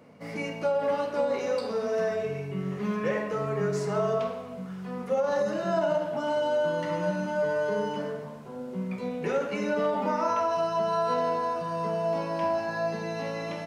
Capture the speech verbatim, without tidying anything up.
Khi tôi nói tôi yêu người, để tôi được sống với ước mơ được yêu mãi.